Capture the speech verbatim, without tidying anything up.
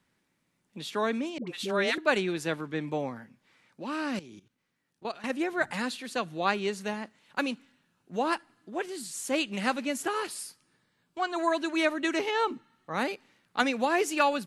And destroy me and destroy everybody who has ever been born. Why? Well, have you ever asked yourself, why is that? I mean, what, what does Satan have against us? What in the world did we ever do to him, right? I mean, why is he always